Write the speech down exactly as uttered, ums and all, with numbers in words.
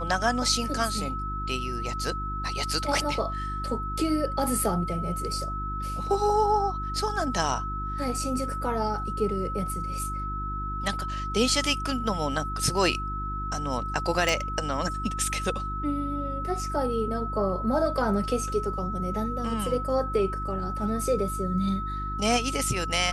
長野新幹線っていうやつあ、やつとか言って。なんか、特急あずさみたいなやつでした。おー、そうなんだ。はい、新宿から行けるやつです。なんか、電車で行くのもなんかすごい、あの、憧れ、あの、なんですけど。うーん、確かになんか、窓からの景色とかもね、だんだん移り変わっていくから楽しいですよね。ね、いいですよね。